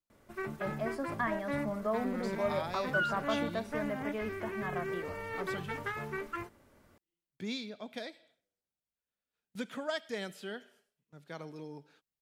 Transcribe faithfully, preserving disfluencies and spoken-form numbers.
En esos años fundó un grupo de autocapacitación de periodistas narrativos. Answer G? B, okay. The correct answer, I've got a little